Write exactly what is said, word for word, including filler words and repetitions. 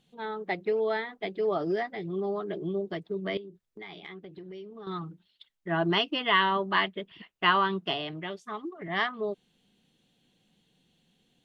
ngon. Cà chua á, cà chua ự á, đừng mua đừng mua cà chua bi. Cái này ăn cà chua bi cũng ngon. Rồi mấy cái rau ba rau ăn kèm, rau sống rồi đó, mua